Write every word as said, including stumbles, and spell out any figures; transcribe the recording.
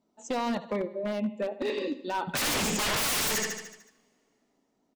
poi ovviamente la